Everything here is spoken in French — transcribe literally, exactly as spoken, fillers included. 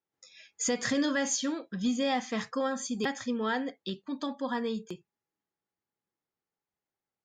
Cette rénovation visait à faire coïncider patrimoine et contemporanéité.